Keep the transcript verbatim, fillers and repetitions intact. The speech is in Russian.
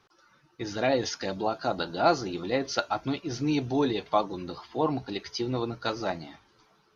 Израильская блокада Газы является одной из наиболее пагубных форм коллективного наказания.